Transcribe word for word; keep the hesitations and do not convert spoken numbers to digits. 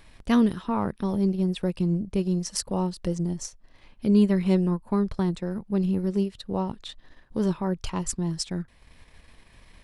Down at heart, all Indians reckon digging's a squaw's business, and neither him nor Cornplanter, when he relieved to watch, was a hard taskmaster.